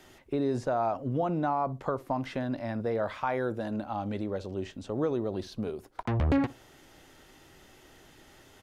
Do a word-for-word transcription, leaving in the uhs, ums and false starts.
It is uh, one knob per function, and they are higher than uh, MIDI resolution, so really, really smooth.